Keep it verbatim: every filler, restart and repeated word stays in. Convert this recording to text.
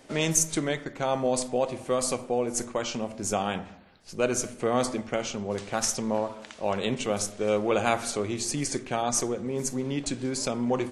means to make the car more sporty, first of all, it's a question of design. So that is the first impression what a customer or an interest uh, will have. So he sees the car, so it means we need to do some modifications.